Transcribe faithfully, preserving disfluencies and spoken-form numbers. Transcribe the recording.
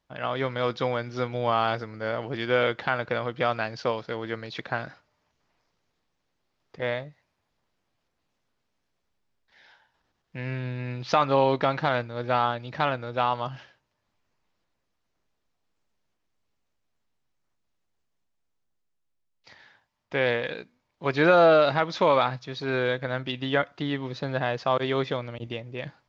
然后又没有中文字幕啊什么的，我觉得看了可能会比较难受，所以我就没去看。对，嗯，上周刚看了哪吒，你看了哪吒吗？对，我觉得还不错吧，就是可能比第一第一部甚至还稍微优秀那么一点点。